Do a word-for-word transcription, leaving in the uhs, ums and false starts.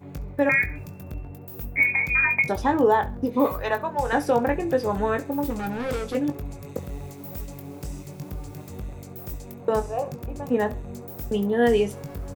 Pero empezó a saludar, tipo, era como una sombra que empezó a mover como su mano derecha. Entonces, imagínate, un niño de diez